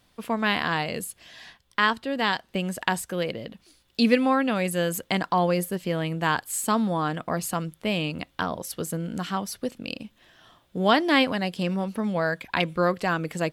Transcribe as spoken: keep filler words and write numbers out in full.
before my eyes. After that, things escalated. Even more noises, and always the feeling that someone or something else was in the house with me. One night when I came home from work, I broke down because I